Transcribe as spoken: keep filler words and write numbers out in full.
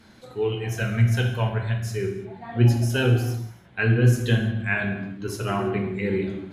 School is a mixed comprehensive which serves Alveston and the surrounding area.